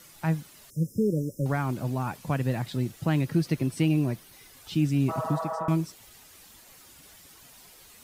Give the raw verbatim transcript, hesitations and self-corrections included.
I've played around a lot, quite a bit actually, playing acoustic and singing like cheesy acoustic songs.